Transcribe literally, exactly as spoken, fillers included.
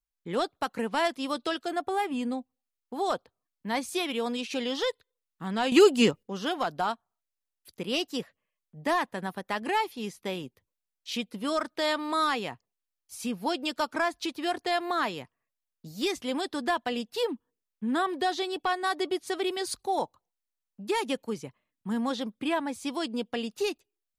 Лед покрывает его только наполовину. Вот, на севере он еще лежит, а на юге уже вода. В-третьих, дата на фотографии стоит четвёртое мая. Сегодня как раз четвёртое мая. Если мы туда полетим, нам даже не понадобится времяскок. Дядя Кузя, мы можем прямо сегодня полететь